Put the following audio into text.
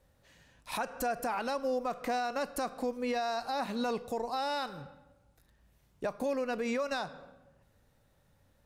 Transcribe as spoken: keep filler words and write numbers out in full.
حتى تعلموا مكانتكم يا أهل القرآن. يقول نبينا